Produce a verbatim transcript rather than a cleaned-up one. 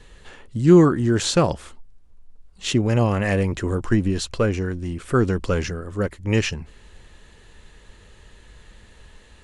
You're yourself," she went on, adding to her previous pleasure the further pleasure of recognition.